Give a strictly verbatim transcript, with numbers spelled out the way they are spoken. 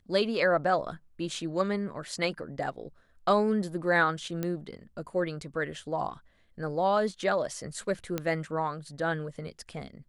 Lady Arabella, be she woman or snake or devil, owned the ground she moved in, according to British law, and the law is jealous and swift to avenge wrongs done within its ken.